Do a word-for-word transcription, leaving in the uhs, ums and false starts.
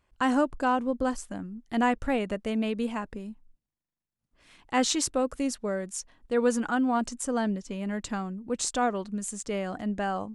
I hope God will bless them, and I pray that they may be happy." As she spoke these words, there was an unwonted solemnity in her tone which startled Missus Dale and Belle.